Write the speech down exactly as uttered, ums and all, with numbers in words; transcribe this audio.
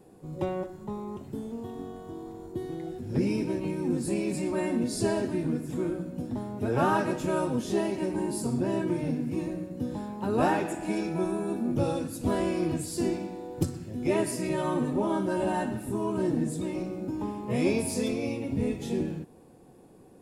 Leaving you was easy when you said we were through, but I got trouble shaking this old memory of you. I like to keep moving, but it's plain to see, I guess the only one that I've been fooling is me. Ain't seen your picture